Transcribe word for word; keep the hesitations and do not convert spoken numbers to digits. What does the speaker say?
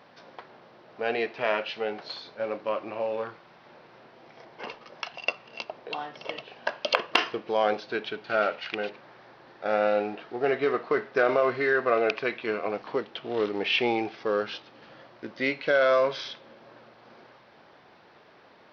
many attachments, and a button holder. Blind stitch. The blind stitch attachment. And we're going to give a quick demo here, but I'm going to take you on a quick tour of the machine first. The decals